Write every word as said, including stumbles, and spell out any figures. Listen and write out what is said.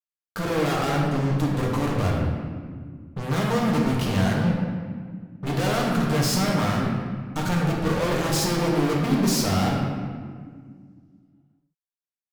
kerelaan untuk berkorban. Namun demikian, di dalam kerjasama akan diperoleh hasil yang lebih besar